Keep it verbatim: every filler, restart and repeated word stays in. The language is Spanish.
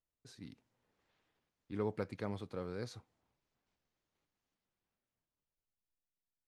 y, y luego platicamos otra vez de eso.